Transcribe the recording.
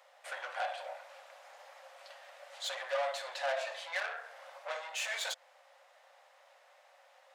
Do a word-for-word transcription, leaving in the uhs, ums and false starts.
for your pendulum. So you're going to attach it here. When you choose a